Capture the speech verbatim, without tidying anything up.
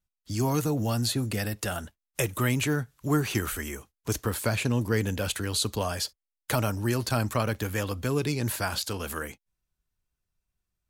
You're the ones who get it done. At Grainger, we're here for you with professional-grade industrial supplies. Count on real-time product availability and fast delivery.